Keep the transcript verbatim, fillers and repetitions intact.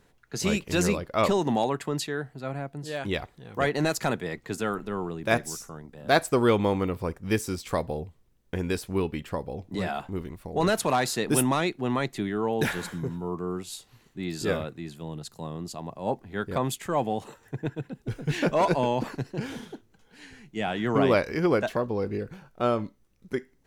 Because he like, does he like, oh. kill the Mauler twins here? Is that what happens? Yeah, yeah, yeah. Right, and that's kind of big because they're they're a really that's, big recurring bit. That's the real moment of like this is trouble, and this will be trouble. Yeah, like, moving forward. Well, and that's what I say this... when my when my two year old just murders these yeah. uh, these villainous clones. I'm like, oh, here yeah. comes trouble. uh oh. Yeah, you're right. Who let, who let that... trouble in here? Um, the